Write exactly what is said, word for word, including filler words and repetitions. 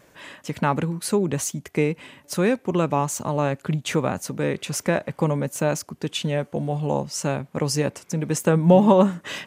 Těch návrhů jsou desítky. Co je podle vás ale klíčové, co by české ekonomice skutečně pomohlo se rozjet? Kdybyste mohl